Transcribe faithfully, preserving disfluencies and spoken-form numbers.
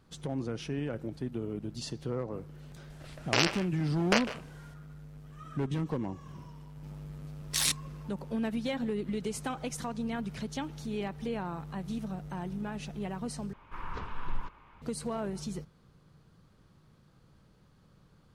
Stand Zaché à compter de, de dix-sept heures. Alors le thème du jour, le bien commun. Donc on a vu hier le, le destin extraordinaire du chrétien qui est appelé à, à vivre à l'image et à la ressemblance. Que soit euh, si